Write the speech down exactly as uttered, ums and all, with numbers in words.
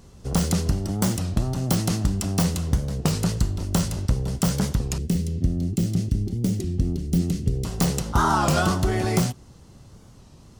I don't really